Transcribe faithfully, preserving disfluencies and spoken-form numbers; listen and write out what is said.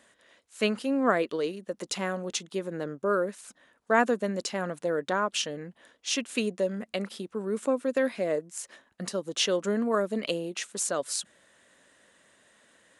Thinking rightly that the town which had given them birth, rather than the town of their adoption, should feed them and keep a roof over their heads until the children were of an age for self-support.